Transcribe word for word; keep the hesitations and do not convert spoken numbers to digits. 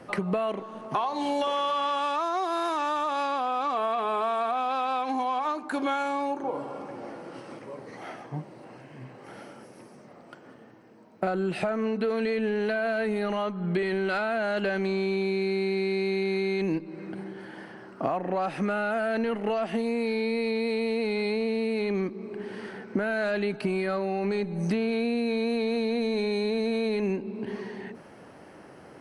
أكبر الله أكبر الحمد لله رب العالمين الرحمن الرحيم مالك يوم الدين